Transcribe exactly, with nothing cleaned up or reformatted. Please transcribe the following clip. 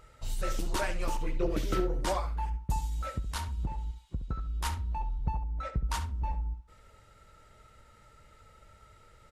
Seis sureños, we doing sure what.